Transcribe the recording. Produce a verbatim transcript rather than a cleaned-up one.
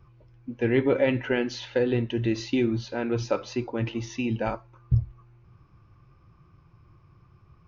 The river entrance fell into disuse and was subsequently sealed up.